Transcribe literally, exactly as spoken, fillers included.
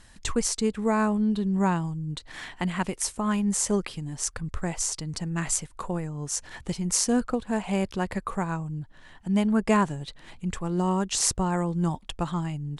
twisted round and round, and have its fine silkiness compressed into massive coils that encircled her head like a crown, and then were gathered into a large spiral knot behind.